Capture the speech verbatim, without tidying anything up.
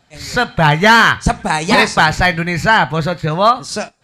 Sebaya. Sebaya. Bahasa Indonesia, bahasa Jawa. Se